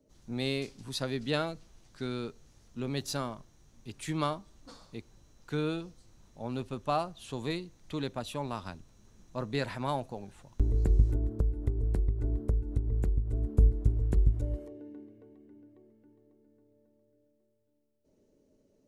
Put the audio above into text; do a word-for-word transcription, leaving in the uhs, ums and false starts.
Mais vous savez bien que le médecin est humain et qu'on ne peut pas sauver tous les patients de la R A L. Rabbi yarhamha encore une fois.